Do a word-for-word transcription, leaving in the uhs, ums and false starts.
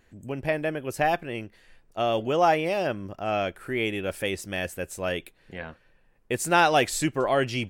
when pandemic was happening, uh, will.i.am uh, created a face mask that's like, yeah, it's not like super R G